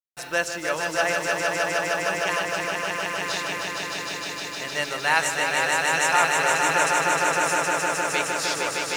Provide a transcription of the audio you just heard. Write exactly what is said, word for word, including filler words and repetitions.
Bless you, and then the last thing is